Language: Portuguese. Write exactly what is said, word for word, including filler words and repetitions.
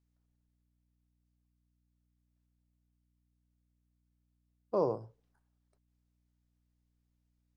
Pô,